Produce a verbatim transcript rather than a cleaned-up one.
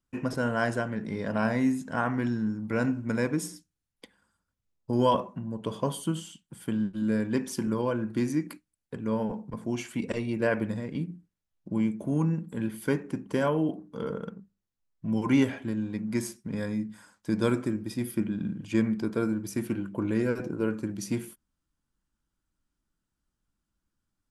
مثلا انا عايز اعمل ايه، انا عايز اعمل براند ملابس هو متخصص في اللبس اللي هو البيزك، اللي هو مفهوش فيه اي لعب نهائي، ويكون الفت بتاعه آه، مريح لل- للجسم يعني. تقدري تلبسيه في الجيم، تقدري تلبسيه في الكلية، تقدري تلبسيه